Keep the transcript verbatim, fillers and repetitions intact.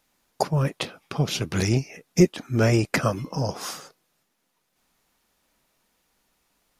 Quite possibly it may come off.